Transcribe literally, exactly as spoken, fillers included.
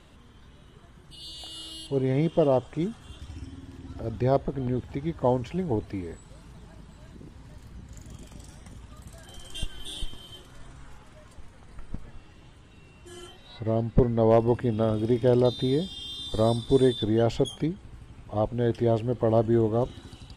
और यहीं पर आपकी अध्यापक नियुक्ति की काउंसलिंग होती है। रामपुर नवाबों की नगरी कहलाती है। रामपुर एक रियासत थी, आपने इतिहास में पढ़ा भी होगा।